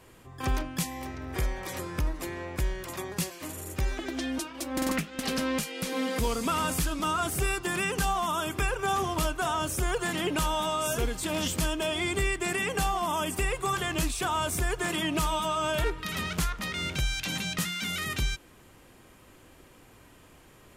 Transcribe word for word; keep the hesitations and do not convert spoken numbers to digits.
Kormas masıdırınay berravada sıdırınay Sırçışmın eynidirınay Tigolün şasıdırınay